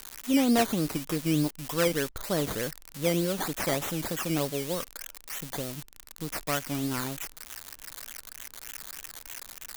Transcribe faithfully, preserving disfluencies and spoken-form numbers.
You know, nothing could give me greater pleasure than your success in such a noble work, said Joe, with sparkling eyes.